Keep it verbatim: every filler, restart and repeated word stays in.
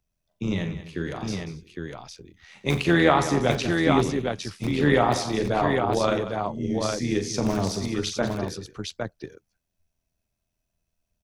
in curiosity, in curiosity, in curiosity about curiosity about your feelings, curiosity about curiosity what about you what see as someone else's perspective. Someone else's perspective.